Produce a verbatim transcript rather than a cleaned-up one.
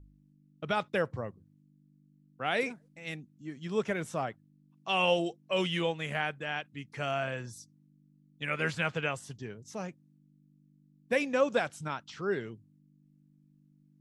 about their program, right? Yeah. And you, you look at it, it's like, oh, oh, you only had that because, you know, there's nothing else to do. It's like, they know that's not true.